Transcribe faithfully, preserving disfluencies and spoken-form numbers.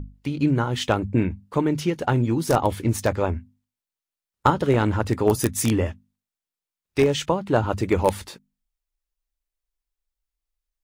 die ihm nahestanden, kommentiert ein User auf Instagram. Adrian hatte große Ziele. Der Sportler hatte gehofft,